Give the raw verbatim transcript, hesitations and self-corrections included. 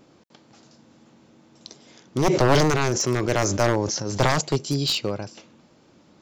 Мне тоже нравится много раз здороваться. Здравствуйте еще раз.